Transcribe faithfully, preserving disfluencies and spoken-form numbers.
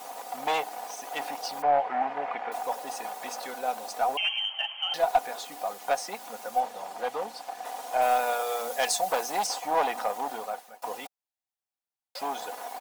mais c'est effectivement le nom que peuvent porter ces bestioles-là dans Star Wars. Déjà aperçues par le passé, notamment dans Rebels, euh, elles sont basées sur les travaux de Ralph McQuarrie, chose